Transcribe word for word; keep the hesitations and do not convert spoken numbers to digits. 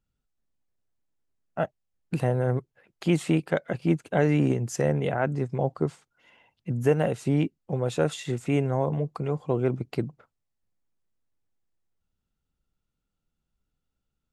أ لأن أكيد في ك أكيد أي إنسان يعدّي في موقف اتزنق فيه وما شافش فيه إن هو ممكن يخرج غير بالكدب.